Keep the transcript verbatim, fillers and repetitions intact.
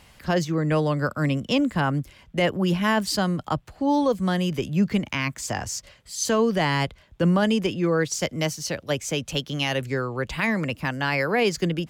because you are no longer earning income, that we have some a pool of money that you can access so that the money that you're set necessary, like say taking out of your retirement account, an I R A, is going to be